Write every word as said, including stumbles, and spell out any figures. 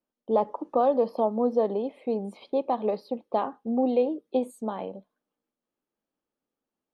La coupole de son mausolée fut édifiée par le sultan Moulay Ismail.